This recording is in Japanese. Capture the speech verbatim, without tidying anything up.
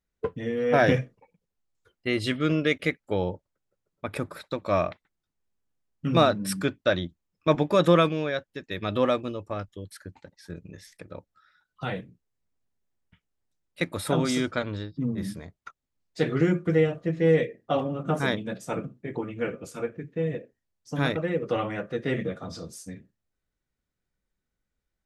はい。えで、自分で結構、まあ、曲とか、ー、うまあ、ん。作ったり、まあ、僕はドラムをやってて、まあ、ドラムのパートを作ったりするんですけど、はい。結構あ、もうす、そういう感じうん。ですね。じゃあグループでやってて、あ、音楽活動はい。みんなでされて、ごにんぐらいとかされてて、そのはい。中でドラムやってて、みたいな感じなんですね。